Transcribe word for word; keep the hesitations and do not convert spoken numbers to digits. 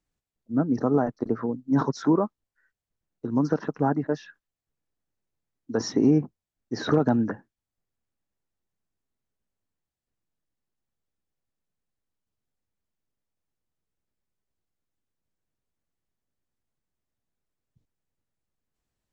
تمام، يطلع التليفون ياخد صورة. المنظر شكله عادي فشخ، بس ايه، الصورة جامدة.